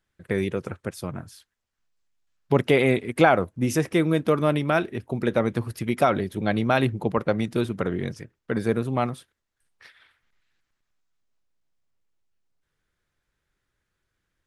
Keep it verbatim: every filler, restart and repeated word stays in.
agredir a otras personas. Porque, eh, claro, dices que un entorno animal es completamente justificable. Es un animal y es un comportamiento de supervivencia. Pero en seres humanos,